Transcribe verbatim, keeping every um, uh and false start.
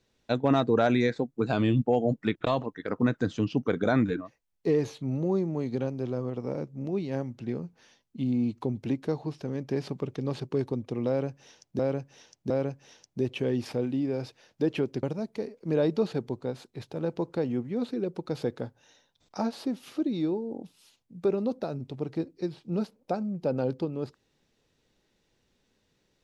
algo natural y eso, pues a mí es un poco complicado porque creo que una extensión súper grande, ¿no? Es muy, muy grande, la verdad, muy amplio y complica justamente eso porque no se puede controlar, dar, dar. De hecho, hay salidas. De hecho, ¿te acuerdas que, mira, hay dos épocas? Está la época lluviosa y la época seca. Hace frío, pero no tanto, porque es, no es tan tan alto, no es